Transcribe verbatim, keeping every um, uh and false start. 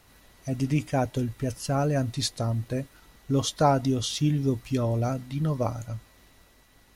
È dedicato il piazzale antistante lo stadio Silvio Piola di Novara.